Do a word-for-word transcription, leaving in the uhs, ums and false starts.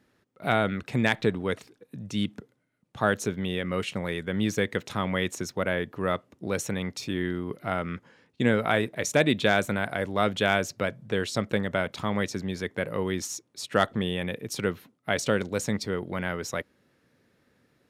um, connected with deep parts of me emotionally. The music of Tom Waits is what I grew up listening to. Um, you know, I, I studied jazz and I, I love jazz, but there's something about Tom Waits' music that always struck me. And it, it sort of, I started listening to it when I was like